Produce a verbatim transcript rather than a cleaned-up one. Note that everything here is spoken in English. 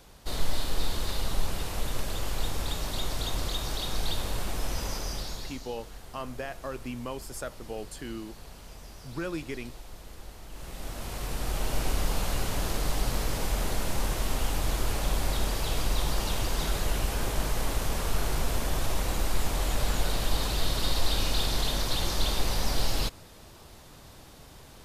People um, that are the most susceptible to really getting